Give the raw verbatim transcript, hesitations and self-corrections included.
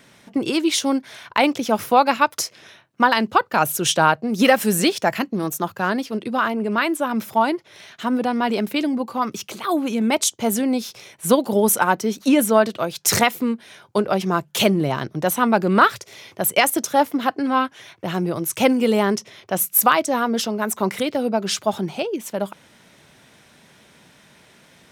Wir hatten ewig schon eigentlich auch vorgehabt, mal einen Podcast zu starten. Jeder für sich, da kannten wir uns noch gar nicht. Und über einen gemeinsamen Freund haben wir dann mal die Empfehlung bekommen, ich glaube, ihr matcht persönlich so großartig, ihr solltet euch treffen und euch mal kennenlernen. Und das haben wir gemacht. Das erste Treffen hatten wir, da haben wir uns kennengelernt. Das zweite haben wir schon ganz konkret darüber gesprochen, hey, es wäre doch